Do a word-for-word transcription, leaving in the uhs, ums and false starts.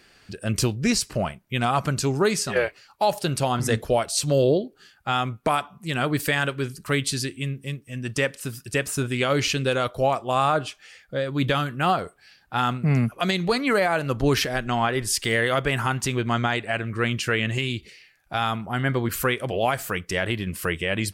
until this point, you know, up until recently. Yeah. Oftentimes they're quite small, um, but, you know, we found it with creatures in, in, in the depth of, depths of the ocean that are quite large. Uh, we don't know. Um, mm. I mean, when you're out in the bush at night, it's scary. I've been hunting with my mate Adam Greentree, and he, um, I remember we freaked. Well, I freaked out. He didn't freak out. He's